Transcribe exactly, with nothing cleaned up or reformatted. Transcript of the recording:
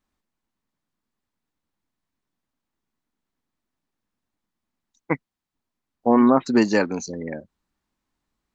Onu nasıl becerdin sen ya?